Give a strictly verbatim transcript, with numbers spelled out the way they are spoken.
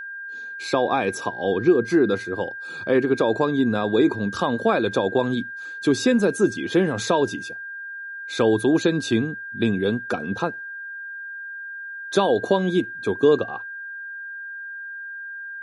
烧艾草热炙的时候，哎，这个赵匡胤呢，唯恐烫坏了赵光义，就先在自己身上烧几下，手足深情，令人感叹。赵匡胤就哥哥啊，